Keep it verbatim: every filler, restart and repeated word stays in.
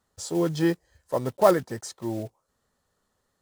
Soji from the Qualitex crew.